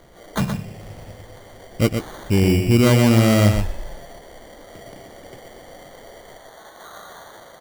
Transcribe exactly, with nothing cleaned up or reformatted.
Okay, who do I wanna...